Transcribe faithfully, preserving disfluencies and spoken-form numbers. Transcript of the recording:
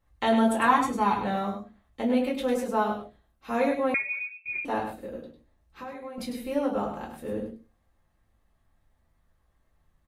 And let's add to that now and make a choice about how you're going to eat that food, how you're going to feel about that food.